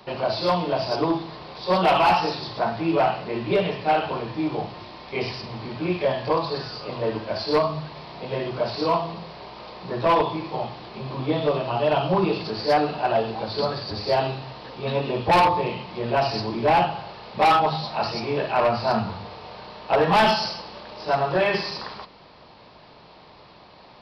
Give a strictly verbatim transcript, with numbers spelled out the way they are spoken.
La educación y la salud son la base sustantiva del bienestar colectivo, que se multiplica entonces en la educación, en la educación de todo tipo, incluyendo de manera muy especial a la educación especial, y en el deporte y en la seguridad vamos a seguir avanzando. Además, San Andrés